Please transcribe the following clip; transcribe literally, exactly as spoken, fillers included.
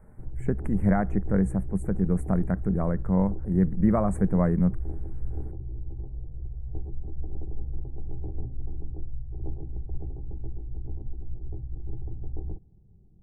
všetkých hráčiek, ktorí sa v podstate dostali takto ďaleko, je bývalá svetová jednotka.